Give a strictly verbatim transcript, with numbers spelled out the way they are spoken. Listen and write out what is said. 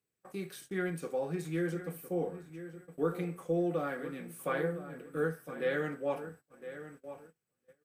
the experience of all his years at the forge, working cold iron in fire and earth and air and water.